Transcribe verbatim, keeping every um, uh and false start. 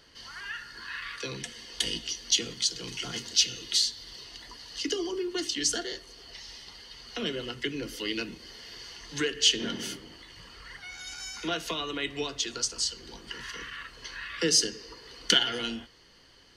Don't make jokes. I don't like jokes. You don't want me with you, is that it? Oh, maybe I'm not good enough for you, not rich enough. My father made watches, that's not so wonderful. Is it, Baron?